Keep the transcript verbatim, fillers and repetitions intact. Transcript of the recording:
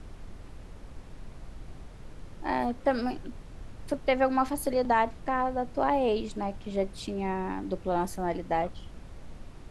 É, também, tu teve alguma facilidade por causa da tua ex, né? Que já tinha dupla nacionalidade.